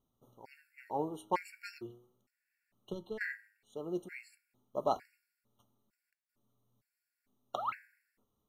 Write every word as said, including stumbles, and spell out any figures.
own responsibility. Take care. seventy-three. Bye-bye.